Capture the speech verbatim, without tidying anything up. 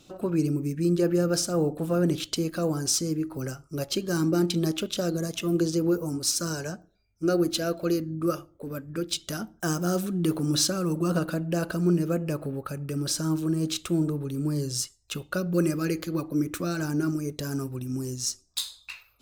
kubiri mu bibinja by'abasawo okuvaayo ne kiteeka wansi ebikola nga kigamba nti nakyo kyagala kyongezebwe omusaala nga bwe kyakoleddwa ku baddokita abaavudde ku musaala ogw'akakadde akamu ne badda ku bukadde musanvu n'ekitundu buli mwezi kyokka bo ne balekebwa ku mitwalo ana mu etaano buli mwezi.